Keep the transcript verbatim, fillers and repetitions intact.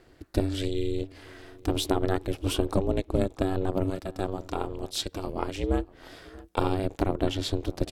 kteří tam s námi nějakým způsobem komunikujete, navrhujete témata, moc si toho vážíme. A je pravda, že jsem tu teď